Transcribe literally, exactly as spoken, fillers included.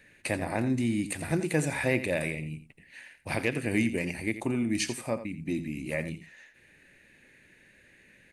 كان عندي كان عندي كذا حاجة يعني، وحاجات غريبة يعني، حاجات كل اللي بيشوفها بي بي بي يعني.